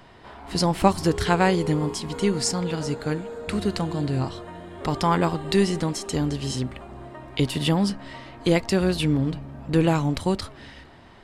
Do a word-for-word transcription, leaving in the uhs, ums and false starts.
faisant force de travail et d'inventivité au sein de leurs écoles, tout autant qu'en dehors, portant alors deux identités indivisibles, étudiantes et acteuses du monde, de l'art entre autres,